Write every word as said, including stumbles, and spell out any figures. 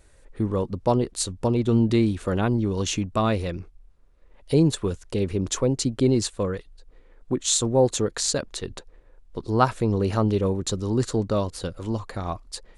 who wrote the Bonnets of Bonnie Dundee for an annual issued by him. Ainsworth gave him twenty guineas for it, which Sir Walter accepted, but laughingly handed over to the little daughter of Lockhart